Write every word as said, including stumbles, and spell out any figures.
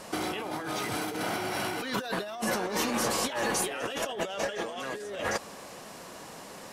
It'll hurt you. Leave that down for listens? Yeah, yeah, they fold up, they go up.